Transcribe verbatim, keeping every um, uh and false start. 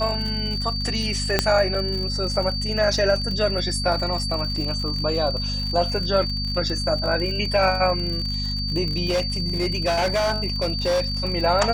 un po' triste, sai, non so, stamattina, cioè l'altro giorno c'è stata, no, stamattina, stavo sbagliato, l'altro giorno c'è stata la vendita mh, dei biglietti di Lady Gaga, il concerto a Milano,